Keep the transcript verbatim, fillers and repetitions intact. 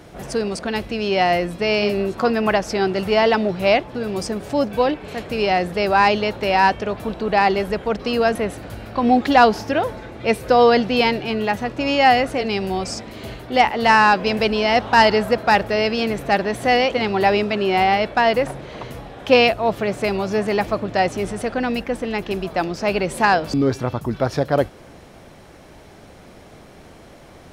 Estuvimos con actividades de conmemoración del Día de la Mujer, estuvimos en fútbol, actividades de baile, teatro, culturales, deportivas. Es como un claustro, es todo el día en, en las actividades. Tenemos la, la bienvenida de padres de parte de Bienestar de Sede, tenemos la bienvenida de padres que ofrecemos desde la Facultad de Ciencias Económicas, en la que invitamos a egresados. Nuestra facultad se ha caracterizado